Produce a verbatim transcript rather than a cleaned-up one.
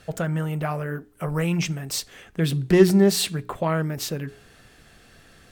multi-million dollar arrangements. There's business requirements that are